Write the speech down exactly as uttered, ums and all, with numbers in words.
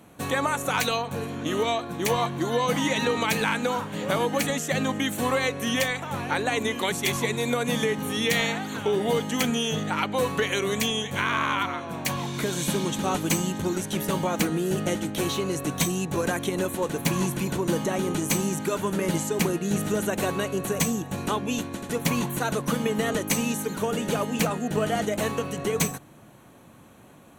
Kẹ́ má sá lọ, ìwọ ìwọ ìwọ orí ẹ̀ ló máa lànà. Ẹ wo bó ṣe ṣẹ́nu bí fúró ẹdìyẹ. Aláìníkan ṣe ṣẹ́ níná nílé tiẹ̀. Owó ojú ni, àbò bẹ̀rù ni. Cause there's so much poverty, police keeps on bothering me. Education is the key, but I can't afford the fees. People are dying disease, government is so at ease. Plus I got nothing to eat. I'm weak, defeat, cyber criminality. Some call it Yahoo Yahoo, but at the end of the day we